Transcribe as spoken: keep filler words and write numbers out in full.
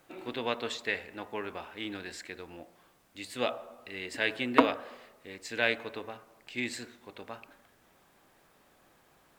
言葉として残ればいいのですけども、実は、えー、最近では、えー、辛い言葉、傷つく言葉、